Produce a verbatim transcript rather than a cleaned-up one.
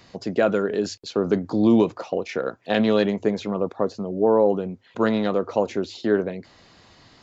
together is sort of the glue of culture, emulating things from other parts of the world and bringing other cultures here to Vancouver.